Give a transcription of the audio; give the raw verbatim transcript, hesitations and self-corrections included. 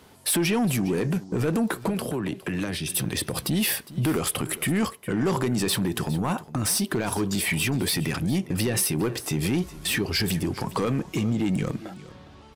Ce géant du web va donc contrôler la gestion des sportifs, de leur structure, l'organisation des tournois, ainsi que la rediffusion de ces derniers via ses web T V sur jeux vidéo point com et Millennium.